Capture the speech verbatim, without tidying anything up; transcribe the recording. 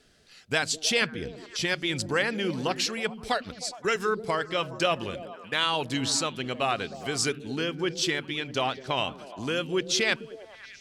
That's Champion. Champion's brand new luxury apartments, River Park of Dublin. Now do something about it. Visit live with champion dot com. Live with Champion.